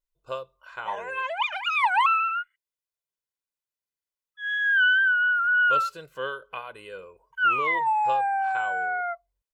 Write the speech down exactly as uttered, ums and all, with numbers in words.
Pup howl. Bustin' Fur Audio. Lil Pup Howl.